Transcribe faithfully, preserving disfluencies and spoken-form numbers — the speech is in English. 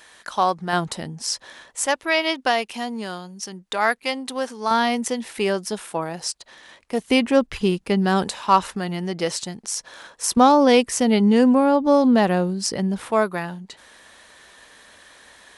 called mountains, separated by canyons and darkened with lines and fields of forest, Cathedral Peak and Mount Hoffman in the distance, small lakes and innumerable meadows in the foreground.